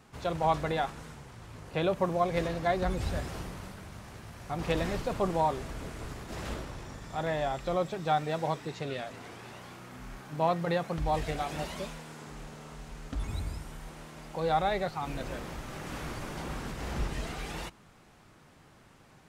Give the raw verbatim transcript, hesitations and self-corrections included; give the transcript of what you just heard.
चल बहुत बढ़िया, खेलो फुटबॉल खेलेंगे गाइज हम इससे, हम खेलेंगे इससे फुटबॉल। अरे यार चलो जान दिया, बहुत पीछे लिया है, बहुत बढ़िया फुटबॉल खेला हमने इससे। कोई आ रहा है क्या सामने से?